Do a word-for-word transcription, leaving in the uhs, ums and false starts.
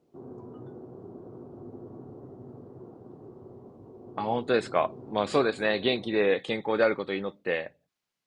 あ、本当ですか。まあそうですね。元気で健康であることを祈って、